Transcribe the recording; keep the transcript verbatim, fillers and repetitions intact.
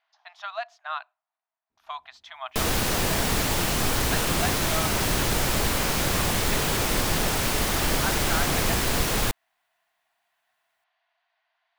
And so let's not focus too much on it. Let's, let's go. I'm sorry, I guess.